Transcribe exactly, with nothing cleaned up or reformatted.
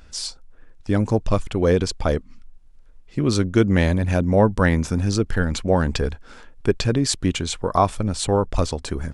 The uncle puffed away at his pipe. He was a good man and had more brains than his appearance warranted, but Teddy's speeches were often a sore puzzle to him.